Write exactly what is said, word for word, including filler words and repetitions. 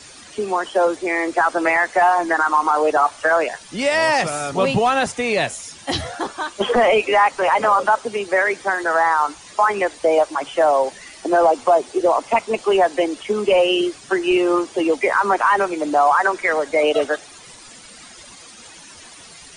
two more shows here in South America, and then I'm on my way to Australia. Yes! Awesome. Well, buenos dias. Exactly. I know I'm about to be very turned around. Flying the day of my show, and they're like, but it'll technically have been two days for you, so you'll get, I'm like, I don't even know. I don't care what day it is.